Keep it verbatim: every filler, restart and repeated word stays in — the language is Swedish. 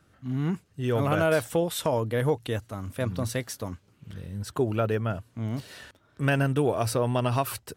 Mm. Han hade Forshaga i Hockeyettan, femton sexton. Mm. Det är en skola det med. Mm. Men ändå, alltså om man har haft